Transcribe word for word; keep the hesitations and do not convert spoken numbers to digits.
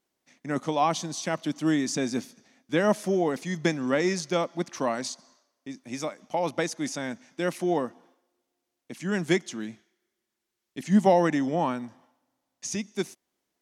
You know, Colossians chapter three, it says, if therefore, if you've been raised up with Christ, he's, he's like, Paul's basically saying, therefore, if you're in victory, if you've already won, seek the